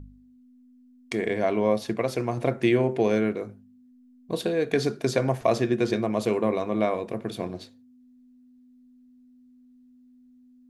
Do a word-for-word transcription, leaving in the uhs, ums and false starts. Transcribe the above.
que es algo así para ser más atractivo, poder, no sé, que se te sea más fácil y te sientas más seguro hablando a otras personas.